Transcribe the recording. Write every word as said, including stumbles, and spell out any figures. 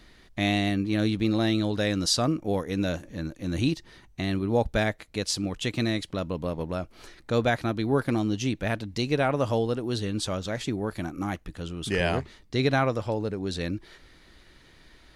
and you know you've been laying all day in the sun or in the in, in the heat, and we'd walk back, get some more chicken eggs, blah blah blah blah blah, go back, and I'd be working on the Jeep. I had to dig it out of the hole that it was in, so I was actually working at night because it was cooler. Yeah. Dig it out of the hole that it was in.